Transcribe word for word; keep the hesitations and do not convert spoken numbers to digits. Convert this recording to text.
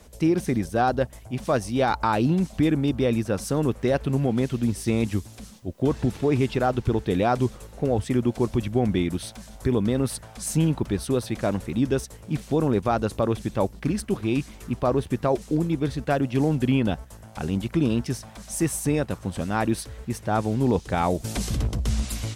terceirizada e fazia a impermeabilização no teto no momento do incêndio. O corpo foi retirado pelo telhado com auxílio do Corpo de Bombeiros. Pelo menos cinco pessoas ficaram feridas e foram levadas para o Hospital Cristo Rei e para o Hospital Universitário de Londrina. Além de clientes, sessenta funcionários estavam no local.